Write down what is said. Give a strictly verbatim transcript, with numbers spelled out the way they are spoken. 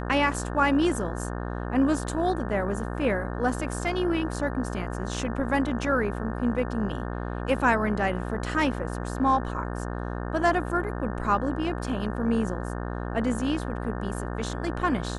I asked why measles, and was told that there was a fear lest extenuating circumstances should prevent a jury from convicting me if I were indicted for typhus or smallpox, but that a verdict would probably be obtained for measles, a disease which could be sufficiently punished